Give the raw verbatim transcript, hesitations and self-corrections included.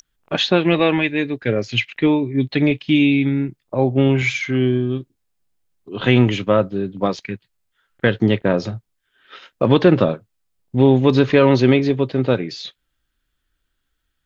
Acho que estás-me a dar uma ideia do caraças, porque eu, eu tenho aqui hum, alguns eh, rings vá, de, de basquete perto da minha casa. Ah, vou tentar. Vou, vou desafiar uns amigos e vou tentar isso.